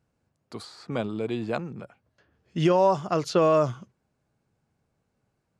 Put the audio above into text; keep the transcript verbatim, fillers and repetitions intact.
då smäller det igen där. Ja, alltså